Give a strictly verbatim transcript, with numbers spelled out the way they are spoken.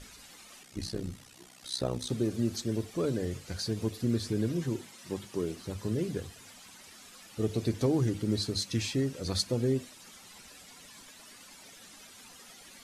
Když jsem sám v sobě vnitřně odpojený, tak se od té mysli nemůžu odpojit, to jako nejde. Proto ty touhy tu mysl stišit a zastavit